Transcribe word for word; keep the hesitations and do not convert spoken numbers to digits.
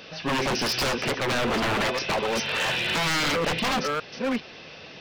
reasons to still kick around the non-X bubbles. Um, if you